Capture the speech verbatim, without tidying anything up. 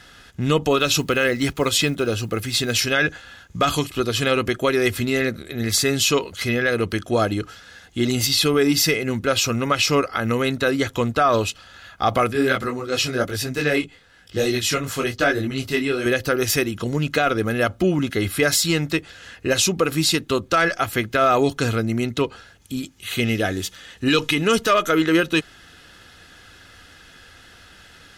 no podrá superar el diez por ciento de la superficie nacional bajo explotación agropecuaria definida en el, en el Censo General Agropecuario. Y el inciso B dice, en un plazo no mayor a noventa días contados a partir de la promulgación de la presente ley, la Dirección Forestal del Ministerio deberá establecer y comunicar de manera pública y fehaciente la superficie total afectada a bosques de rendimiento y generales. Lo que no estaba Cabildo Abierto